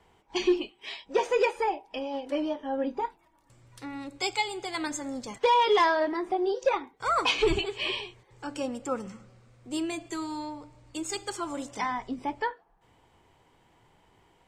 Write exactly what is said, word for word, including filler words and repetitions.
Ya sé, ya sé. Eh, ¿Bebida favorita? Mm, té caliente de manzanilla. Té helado de manzanilla. Oh. Ok, mi turno. Dime tu insecto favorito. Ah, ¿insecto?